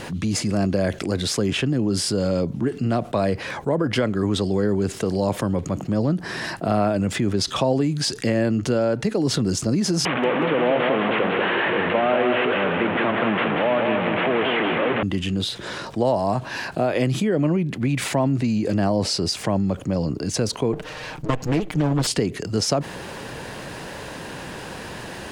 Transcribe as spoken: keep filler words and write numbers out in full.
B C Land Act legislation. It was uh, written up by Robert Junger, who's a lawyer with the law firm of Macmillan, uh, and a few of his colleagues. And uh, take a listen to this. Now, these is law firms that advise uh, big companies in logging and forestry, Indigenous law. Uh, and here I'm going to read, read from the analysis from Macmillan. It says, quote, "But make no mistake, the sub."